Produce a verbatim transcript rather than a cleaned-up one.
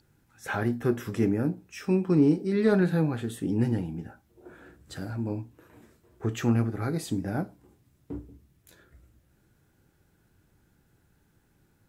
사 리터 두 개면 충분히 일 년을 사용하실 수 있는 양입니다. 자, 한번 보충을 해보도록 하겠습니다.